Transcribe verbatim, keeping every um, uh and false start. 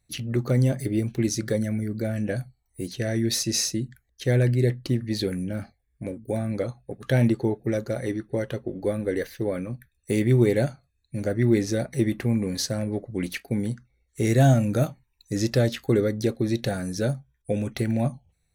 Ekiddukanya eby'empuliziganya mu Uganda ekya U C C kyalagira ttiivi zonna mu ggwanga okutandika okulaga ebikwata ku ggwanga lyaffe wano ebiwera nga biweza ebitundu nsanvu ku buli kikumi era nga ezitaakikole bajja kuzitanza omutemwa